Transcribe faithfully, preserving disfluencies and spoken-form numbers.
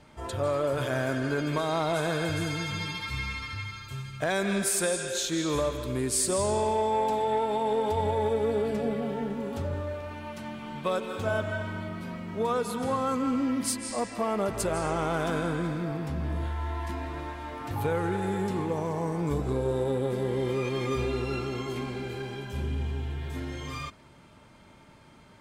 Her hand in mine and said she loved me so, but that was once upon a time, very long ago.